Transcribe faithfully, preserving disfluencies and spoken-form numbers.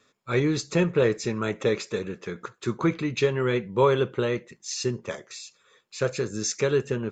I use templates in my text editor to quickly generate boilerplate syntax, such as the skeleton of